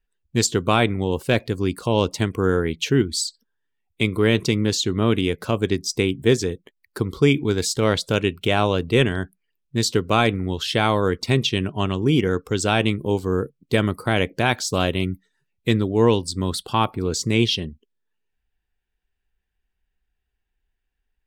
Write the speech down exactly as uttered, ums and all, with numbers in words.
Mister Biden will effectively call a temporary truce. In granting Mister Modi a coveted state visit, complete with a star-studded gala dinner, Mister Biden will shower attention on a leader presiding over democratic backsliding in the world's most populous nation.